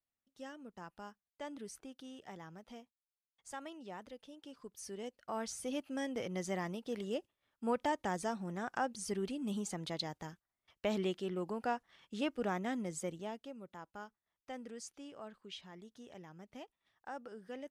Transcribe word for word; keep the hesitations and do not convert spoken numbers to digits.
کیا موٹاپا تندرستی کی علامت ہے؟ سامعین، یاد رکھیں کہ خوبصورت اور صحت مند نظر آنے کے لیے موٹا تازہ ہونا اب ضروری نہیں سمجھا جاتا۔ پہلے کے لوگوں کا یہ پرانا نظریہ کہ موٹاپا تندرستی اور خوشحالی کی علامت ہے، اب غلط